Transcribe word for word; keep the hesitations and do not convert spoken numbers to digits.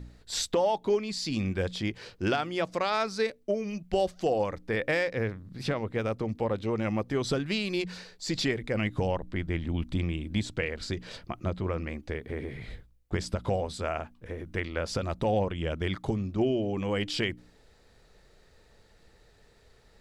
Sto con i sindaci. La mia frase un po' forte, eh? Eh, diciamo che ha dato un po' ragione a Matteo Salvini. Si cercano i corpi degli ultimi dispersi, ma naturalmente eh, questa cosa eh, della sanatoria, del condono, eccetera.